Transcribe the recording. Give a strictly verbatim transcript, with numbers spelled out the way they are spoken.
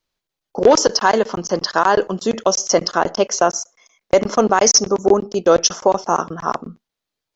Große Teile von Zentral- und Südost-Zentral-Texas werden von Weißen bewohnt, die deutsche Vorfahren haben.